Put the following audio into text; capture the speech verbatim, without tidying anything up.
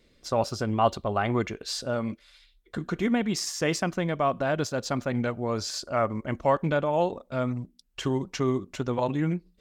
sources in multiple languages. Um, could, could you maybe say something about that? Is that something that was um, important at all um, to to to the volume?